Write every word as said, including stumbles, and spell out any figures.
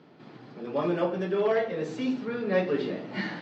When the woman opened the door in a see-through negligee.